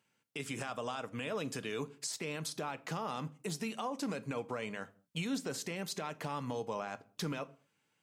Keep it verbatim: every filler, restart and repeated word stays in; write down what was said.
If you have a lot of mailing to do, Stamps dot com is the ultimate no-brainer. Use the Stamps dot com mobile app to mail...